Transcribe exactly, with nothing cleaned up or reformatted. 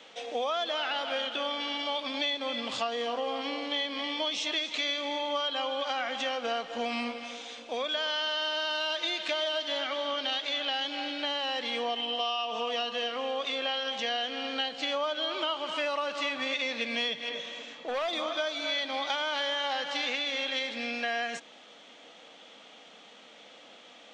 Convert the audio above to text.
ولعبد مؤمن خير من مشرك ولو أعجبكم أولئك يدعون إلى النار والله يدعو إلى الجنة والمغفرة بإذنه ويبين آياته للناس